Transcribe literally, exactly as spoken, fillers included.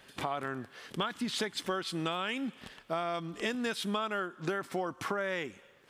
pattern. Matthew six, verse nine, um, in this manner, therefore, pray.